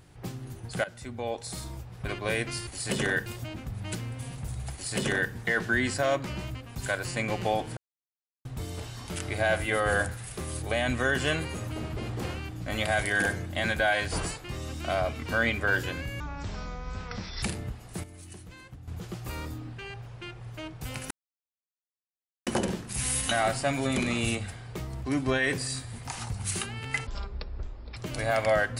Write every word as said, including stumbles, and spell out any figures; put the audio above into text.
It's got two bolts for the blades. This is your this is your air breeze hub. It's got a single bolt. You have your land version, and you have your anodized uh, marine version. Now assembling the blue blades, we have our